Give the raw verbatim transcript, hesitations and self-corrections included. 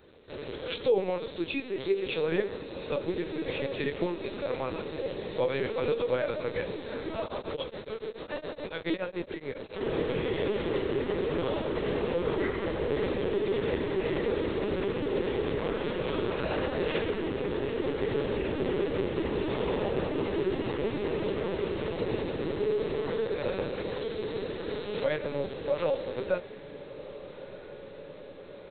Что может случиться, если человек забудет вытащить телефон из кармана во время полета в аэродроме? Вот. Наглядный пример. Поэтому, пожалуйста, это